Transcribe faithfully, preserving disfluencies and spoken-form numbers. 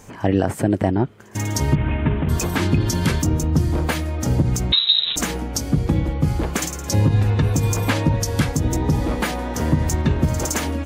හරි ලස්සන තැනක්.